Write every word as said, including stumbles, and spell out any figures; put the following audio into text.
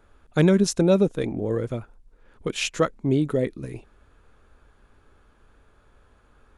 I noticed another thing, moreover, which struck me greatly.